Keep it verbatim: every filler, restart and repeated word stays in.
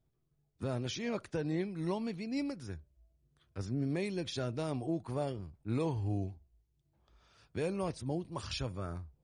והאנשים הקטנים לא מבינים את זה. אז ממילא כשאדם הוא כבר לא הוא, ואין לו עצמאות מחשבה,